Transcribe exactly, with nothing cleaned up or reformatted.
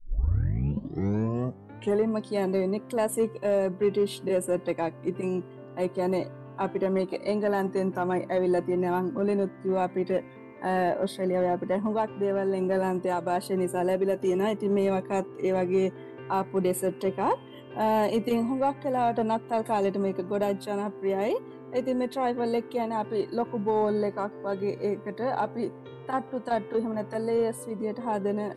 කෙලින්ම කියන්න වෙන්නේ ක්ලාසික් බ්‍රිටිෂ් ඩෙසර්ට් එකක්. ඉතින් ඒ කියන්නේ අපිට මේක එංගලන්තෙන් තමයි ඇවිල්ලා තියෙන්නේ. මම ඔලිනුත් කිව්වා අපිට ඔස්ට්‍රේලියාවේ අපිට හුඟක් දේවල් එංගලන්තයේ ආభాෂය නිසා ලැබිලා තියෙනවා. ඉතින් මේ වකත් ඒ වගේ ආපු ඩෙසර්ට් එකක්. ඉතින් හුඟක් කාලවට නත්තල් කාලෙට මේක ගොඩක් ජනප්‍රියයි. ඉතින් මේ ට්‍රයිෆල් එක කියන්නේ අපි ලොකු බෝල් එකක් වගේ ඒකට අපි තට්ටු තට්ටු එහෙම නැත්නම් ලේයර්ස් විදියට හදන